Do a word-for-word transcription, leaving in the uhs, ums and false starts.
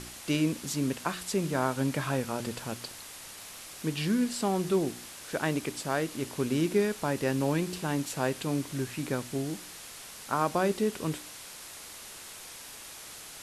den sie mit achtzehn Jahren geheiratet hat. Mit Jules Sandeau, für einige Zeit ihr Kollege bei der neuen Kleinzeitung Le Figaro, arbeitet und